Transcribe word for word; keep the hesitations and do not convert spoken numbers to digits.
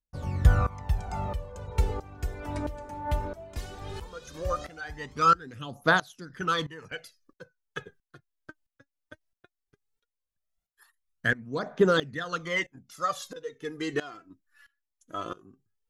How much more can I get done, and how faster can I do it? And what can I delegate and trust that it can be done? Um,